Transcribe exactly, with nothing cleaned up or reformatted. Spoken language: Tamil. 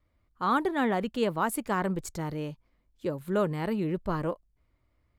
ஆண்டு நாள் அறிக்கைய வாசிக்க ஆரம்பிச்சுட்டாரே, எவ்ளோ நேரம் இழுப்பாரோ.